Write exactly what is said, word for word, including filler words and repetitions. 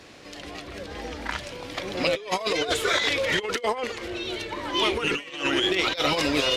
I'm gonna do a Honda with it. You gonna do a Honda? What, what do you mean? I got a Honda with it.